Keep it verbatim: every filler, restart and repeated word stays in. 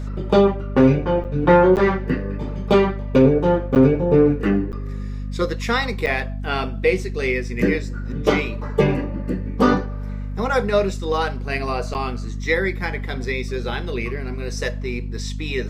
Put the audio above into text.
So the China Cat um, basically is, you know, here's the G. And what I've noticed a lot in playing a lot of songs is Jerry kind of comes in, he says, I'm the leader, and I'm going to set the, the speed of